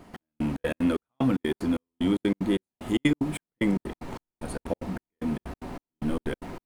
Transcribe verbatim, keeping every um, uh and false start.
den comedy is, you know, using a huge painting as a pop in, you know, that